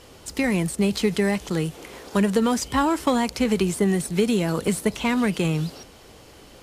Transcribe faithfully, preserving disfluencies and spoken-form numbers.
Experience nature directly. One of the most powerful activities in this video is the camera game.